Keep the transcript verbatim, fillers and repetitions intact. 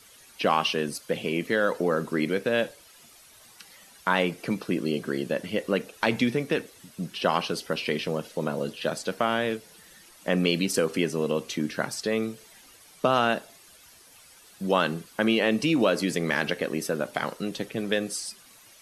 Josh's behavior or agreed with it, I completely agree that, he, like, I do think that Josh's frustration with Flamel is justified, and maybe Sophie is a little too trusting, but one, I mean, and Dee was using magic at least as a fountain to convince